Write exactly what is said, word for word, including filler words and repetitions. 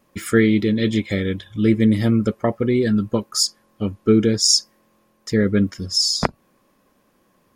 He freed and educated, leaving him the property and the books of Budas Terebinthus.